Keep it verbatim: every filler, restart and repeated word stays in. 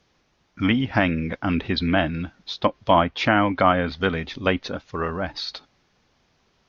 Li Heng and his men stop by Chao Gai's village later for a rest.